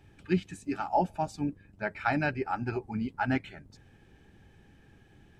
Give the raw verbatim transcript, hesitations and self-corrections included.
Entspricht es Ihrer Auffassung, da keiner die andere Uni anerkennt?